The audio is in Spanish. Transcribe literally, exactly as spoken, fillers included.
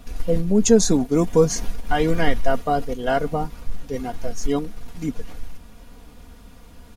En muchos subgrupos hay una etapa de larva de natación libre.